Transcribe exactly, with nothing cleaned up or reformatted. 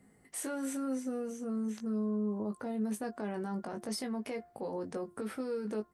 そうそうそうそうそう、わかります。だからなんか私も結構ドッグフード